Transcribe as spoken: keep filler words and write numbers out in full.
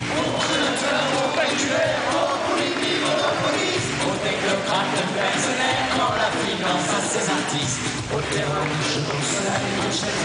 Contemplaire, c'est quand la finance à ses artistes. Au terrain du chemin au soleil,